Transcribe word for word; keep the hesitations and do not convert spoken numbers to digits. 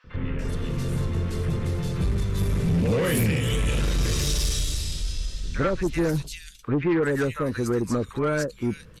Здравствуйте. В эфире радиостанция «Говорит Москва» и